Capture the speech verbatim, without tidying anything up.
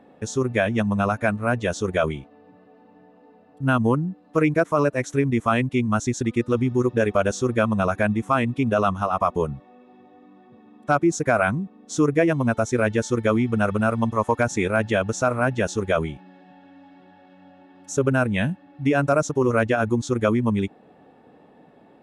surga yang mengalahkan Raja Surgawi. Namun, peringkat Valet Ekstrim Divine King masih sedikit lebih buruk daripada surga mengalahkan Divine King dalam hal apapun. Tapi sekarang, surga yang mengatasi Raja Surgawi benar-benar memprovokasi Raja Besar Raja Surgawi. Sebenarnya, di antara sepuluh Raja Agung Surgawi memiliki